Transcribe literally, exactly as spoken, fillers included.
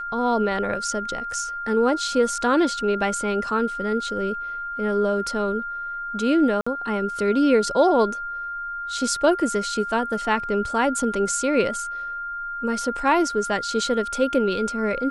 all manner of subjects, and once she astonished me by saying confidentially, in a low tone, "Do you know I am thirty years old?" She spoke as if she thought the fact implied something serious. My surprise was that she should have taken me into her